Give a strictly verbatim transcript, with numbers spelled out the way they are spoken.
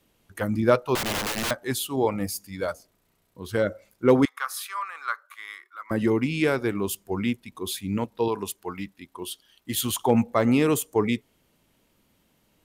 candidato de Morena es su honestidad. O sea, la ubicación en la que la mayoría de los políticos, y no todos los políticos, y sus compañeros políticos